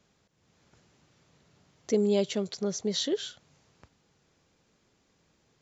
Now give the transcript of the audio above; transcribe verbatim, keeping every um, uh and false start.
ты мне о чем то насмешишь